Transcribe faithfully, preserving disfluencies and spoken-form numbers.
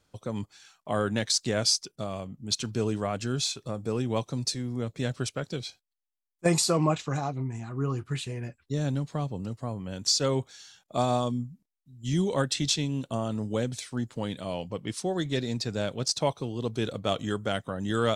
welcome our next guest, uh, Mister Billy Rogers. Uh, Billy, welcome to uh, P I Perspectives. Thanks so much for having me. I really appreciate it. Yeah, no problem. No problem, man. So um, you are teaching on Web three point oh, but before we get into that, let's talk a little bit about your background. You're a,